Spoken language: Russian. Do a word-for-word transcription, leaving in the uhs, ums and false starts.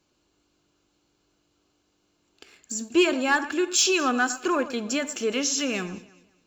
сбер я отключила настройки детский режим